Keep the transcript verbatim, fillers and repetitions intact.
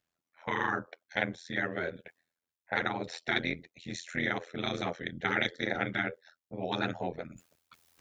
Hart, and Seerveld had all studied history of philosophy directly under Vollenhoven.